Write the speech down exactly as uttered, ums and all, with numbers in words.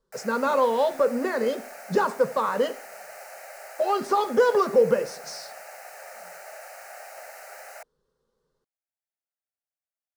Now, not all, but many justified it on some biblical basis.